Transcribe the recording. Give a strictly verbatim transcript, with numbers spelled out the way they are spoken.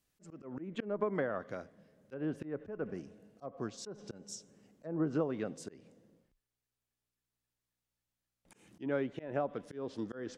with a region of America that is the epitome of persistence and resiliency. You know, you can't help but feel some very